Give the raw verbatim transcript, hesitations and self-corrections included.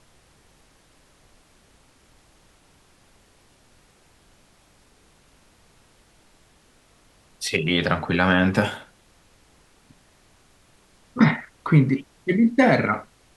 Sì, tranquillamente. Eh, quindi Inghilterra.